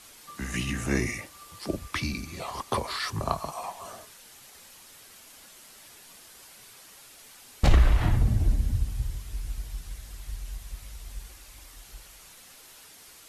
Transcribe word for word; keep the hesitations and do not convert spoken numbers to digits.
Vivez vos pires cauchemars.